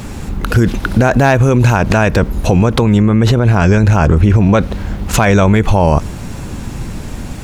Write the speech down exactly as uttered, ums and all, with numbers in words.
คือได้ได้เพิ่มถาดได้แต่ผมว่าตรงนี้มันไม่ใช่ปัญหาเรื่องถาดว่ะพี่ผมว่าไฟเราไม่พอ